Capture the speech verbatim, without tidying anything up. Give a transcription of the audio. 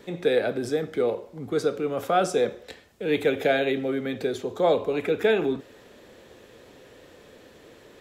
Ad esempio, in questa prima fase, ricalcare i movimenti del suo corpo. Ricalcare vuol